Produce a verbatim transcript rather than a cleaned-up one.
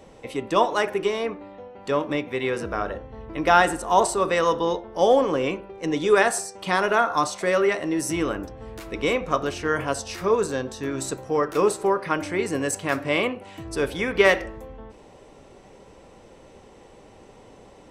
If you don't like the game, don't make videos about it. And guys, it's also available only in the U S, Canada, Australia, and New Zealand. The game publisher has chosen to support those four countries in this campaign. So if you get